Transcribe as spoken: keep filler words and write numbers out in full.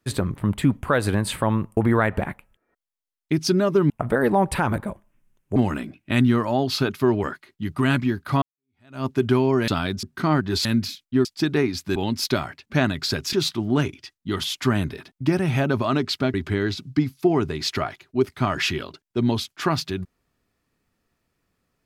wisdom from two presidents from We'll Be Right Back. It's another a very long time ago. Morning, and you're all set for work. You grab your car, head out the door, sides car dis- and your today's that won't start. Panic sets just late. You're stranded. Get ahead of unexpected repairs before they strike with CarShield, the most trusted